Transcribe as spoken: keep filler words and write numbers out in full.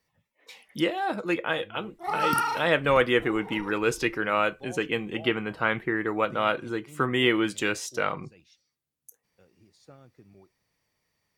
Yeah, like I, I'm, I, I have no idea if it would be realistic or not. It's like in given the time period or whatnot. It's like for me, it was just, um,